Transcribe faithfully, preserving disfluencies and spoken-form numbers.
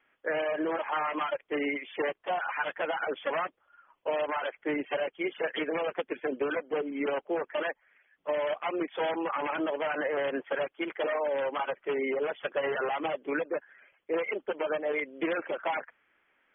waxaa maaragtay sheegta xarakada al-shabaab oo maaragtay saraakiisha ciidamada ka tirsan dawladda iyo kuwa kale oo amisom ama ha noqdaan saraakiil kale oo maaragtay la shaqeeya laamaha dawladda inay inta badan ay dilalka qaar